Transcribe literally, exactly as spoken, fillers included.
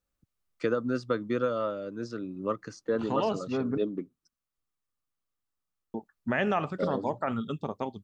كده بنسبة كبيرة نزل مركز تاني مثلا خلاص ب... عشان ب... ديمبلي. مع ان على فكره آه، اتوقع ان الانتر هتاخده